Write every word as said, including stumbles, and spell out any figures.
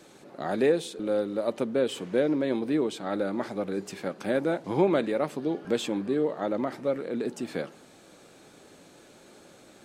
علاش الأطباء الشبان ما يمضيوش على محضر الاتفاق هذا؟ هما اللي رفضوا باش يمضيوا على محضر الاتفاق.